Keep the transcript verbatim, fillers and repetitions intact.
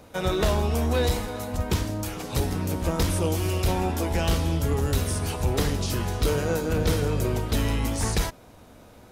And along the way, hope to find some more forgotten words or ancient melodies.